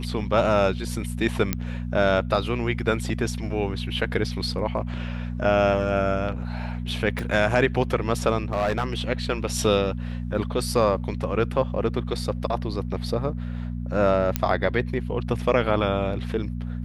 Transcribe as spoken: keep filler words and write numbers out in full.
تومسون بقى، جيسون ستيثم، آه بتاع جون ويك ده نسيت اسمه، مش مش فاكر اسمه الصراحة. آه مش فاكر. آه هاري بوتر مثلا، هو اي نعم مش اكشن بس آه القصة كنت قريتها، قريت القصة بتاعته ذات نفسها، آه فعجبتني فقلت اتفرج على الفيلم.